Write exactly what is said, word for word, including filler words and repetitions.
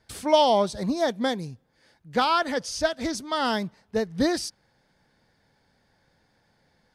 flaws, and he had many, God had set his mind that this